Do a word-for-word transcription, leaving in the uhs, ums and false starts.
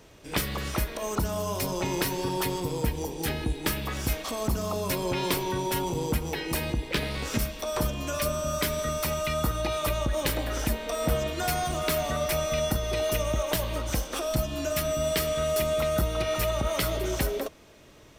Oh no, oh no, oh no, oh no, oh no.